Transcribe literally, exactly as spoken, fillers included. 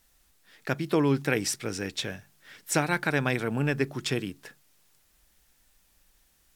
Capitolul treisprezece. Țara care mai rămâne de cucerit.